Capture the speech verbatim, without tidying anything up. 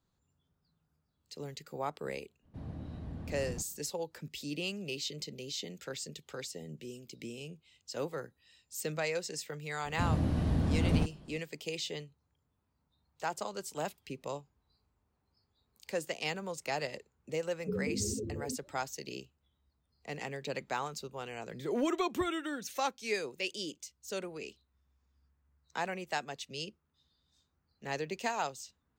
to learn to cooperate. Because this whole competing nation to nation, person to person, being to being, it's over. Symbiosis from here on out. Unity, unification. That's all that's left, people. Because the animals get it. They live in grace and reciprocity and energetic balance with one another. What about predators? Fuck you. They eat. So do we. I don't eat that much meat. Neither do cows.